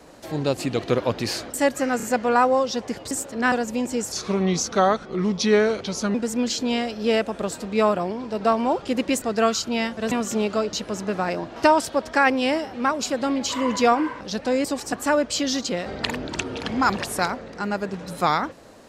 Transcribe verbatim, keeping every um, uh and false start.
Fundacji doktor Otis. Serce nas zabolało, że tych psów coraz więcej jest w schroniskach. Ludzie czasem bezmyślnie je po prostu biorą do domu. Kiedy pies podrośnie, rezygnują z niego i się pozbywają. To spotkanie ma uświadomić ludziom, że to jest całe psie życie. Mam psa, a nawet dwa.